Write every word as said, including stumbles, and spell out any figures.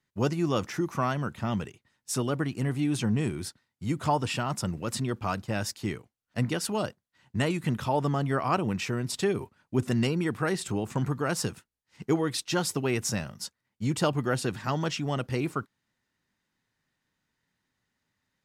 Whether you love true crime or comedy, celebrity interviews or news, you call the shots on what's in your podcast queue. And guess what? Now you can call them on your auto insurance too with the Name Your Price tool from Progressive. It works just the way it sounds. You tell Progressive how much you want to pay for